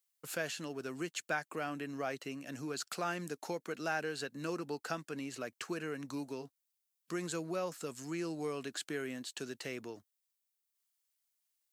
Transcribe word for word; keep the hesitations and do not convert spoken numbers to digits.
professional with a rich background in writing and who has climbed the corporate ladders at notable companies like Twitter and Google, brings a wealth of real-world experience to the table.